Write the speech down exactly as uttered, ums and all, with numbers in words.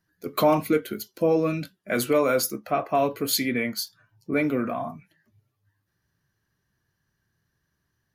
The conflict with Poland, as well as the papal proceedings, lingered on.